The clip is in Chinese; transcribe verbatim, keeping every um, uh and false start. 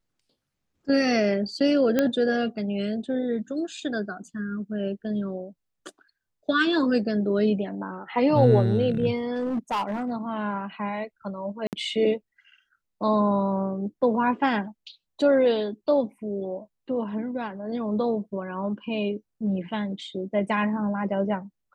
对，所以我就觉得感觉就是中式的早餐会更有花样，会更多一点吧。还有我们那嗯，边早上的话，还可能会吃，嗯，豆花饭，就是豆腐就很软的那种豆腐，然后配米饭吃，再加上辣椒酱。